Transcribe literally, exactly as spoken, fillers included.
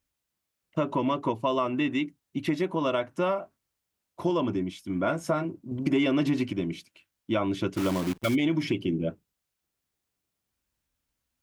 Taco mako falan dedik. İçecek olarak da kola mı demiştim ben. Sen bir de yanına caciki demiştik. Yanlış hatırlamadıysam. Menü bu şekilde.